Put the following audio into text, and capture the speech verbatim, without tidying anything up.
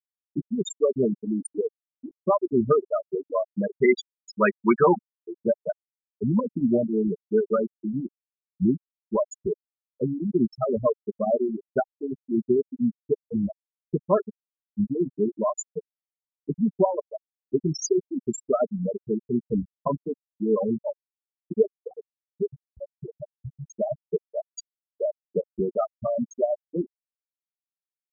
If you're struggling to lose weight, you've probably heard about weight loss medications like Wegovy or Zepbound, and you might be wondering if they're right for you. Meet PlusFit, a leading telehealth provider with doctors who are there to be fit and not to partner in your weight loss care. If you qualify, they can safely prescribe you medication from the comfort of your own home. The website is PlusFit dot com slash weight. That's PlusFit dot com slash weight.